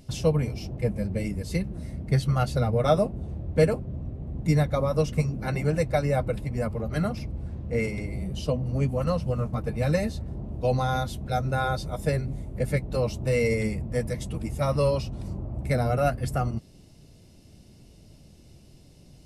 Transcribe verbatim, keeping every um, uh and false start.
sobrios que el del B I Desir, que es más elaborado, pero tiene acabados que a nivel de calidad percibida por lo menos eh, son muy buenos, buenos materiales, gomas blandas, hacen efectos de, de texturizados que la verdad están